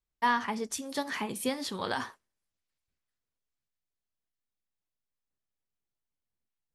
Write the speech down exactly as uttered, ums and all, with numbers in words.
啊，还是清蒸海鲜什么的。